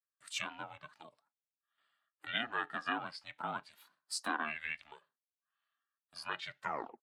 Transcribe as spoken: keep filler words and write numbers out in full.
Пчелка выдохнула. Лена оказалась не против, старая ведьма. Значит,